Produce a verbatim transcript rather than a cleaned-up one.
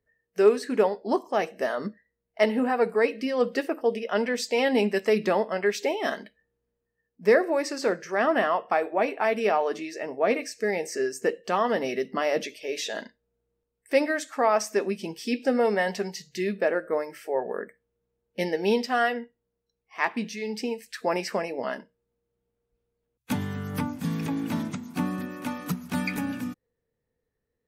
those who don't look like them, and who have a great deal of difficulty understanding that they don't understand. Their voices are drowned out by white ideologies and white experiences that dominated my education. Fingers crossed that we can keep the momentum to do better going forward. In the meantime, happy Juneteenth twenty twenty-one.